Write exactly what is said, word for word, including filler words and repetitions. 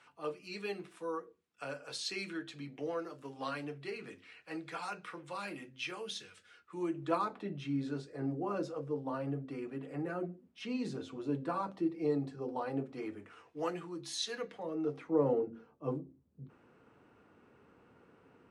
of even for a, a Savior to be born of the line of David. And God provided Joseph, who adopted Jesus and was of the line of David. And now Jesus was adopted into the line of David, one who would sit upon the throne of